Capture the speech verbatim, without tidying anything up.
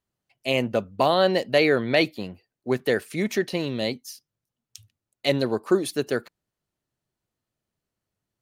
and the bond that they are making with their future teammates and the recruits that they're